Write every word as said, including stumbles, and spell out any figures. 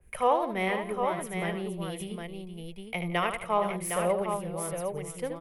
Call a man who wants money needy, money needy, and not call him so when he wants wisdom?